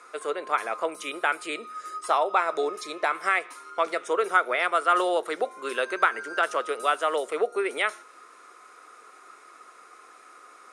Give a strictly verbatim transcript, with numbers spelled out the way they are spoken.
Số điện thoại là không chín tám chín sáu ba bốn chín tám hai hoặc nhập số điện thoại của em vào Zalo và Facebook gửi lời kết bạn để chúng ta trò chuyện qua Zalo Facebook quý vị nhé.